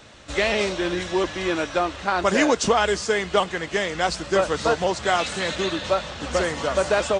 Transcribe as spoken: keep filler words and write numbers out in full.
game than he would be in a dunk contest. But he would try this same dunk in a game. That's the difference. But, but, so most guys can't do the, but, the but, same dunk. But that's okay.